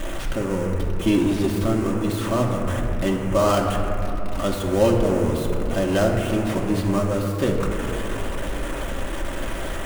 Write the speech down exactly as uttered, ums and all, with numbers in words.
He is the son of his father, and bad as Walter was, I loved him for his mother's sake.